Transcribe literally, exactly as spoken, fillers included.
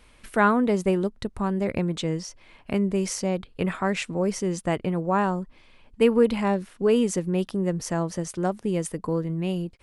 frowned as they looked upon their images, and they said in harsh voices that in a while they would have ways of making themselves as lovely as the Golden Maid.